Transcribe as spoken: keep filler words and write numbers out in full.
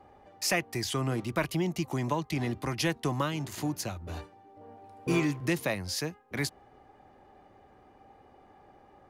Sette sono i dipartimenti coinvolti nel progetto Mind Foods Hub. Il Defense,